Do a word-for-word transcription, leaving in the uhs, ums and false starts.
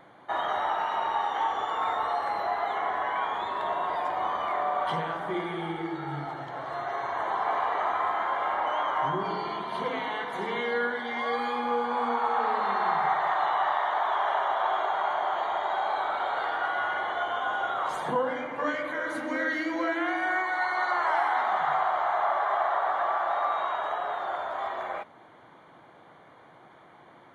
Kathy, we can't hear you. Spring Breakers, where you at?